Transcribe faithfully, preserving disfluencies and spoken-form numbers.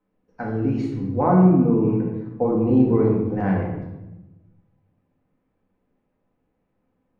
at least one moon or neighboring planet.